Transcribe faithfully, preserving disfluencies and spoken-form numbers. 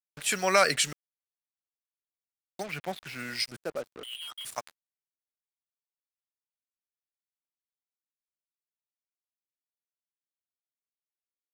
actuellement là et que je me... je pense que je, je me tabasse. Je frappe.